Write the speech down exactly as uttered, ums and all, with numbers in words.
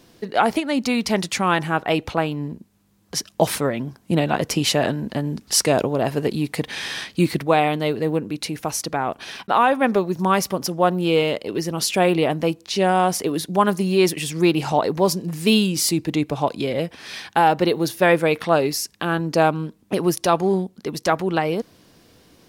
I think they do tend to try and have a plain offering, you know, like a t-shirt and, and skirt or whatever that you could you could wear, and they, they wouldn't be too fussed about. I remember with my sponsor one year, it was in Australia, and they just, it was one of the years which was really hot. It wasn't the super duper hot year, uh, but it was very, very close. And um, it was double, it was double layered.